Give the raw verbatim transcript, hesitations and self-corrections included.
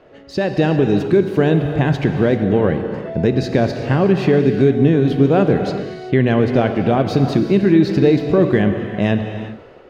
sat down with his good friend, Pastor Greg Laurie, and they discussed how to share the good news with others. Here now is Doctor Dobson to introduce today's program and